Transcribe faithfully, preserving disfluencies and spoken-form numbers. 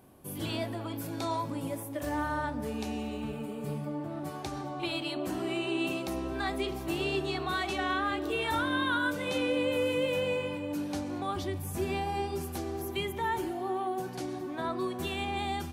Исследовать новые страны, переплыть на дельфине моря, океаны. Может, сесть в звездолет на Луне.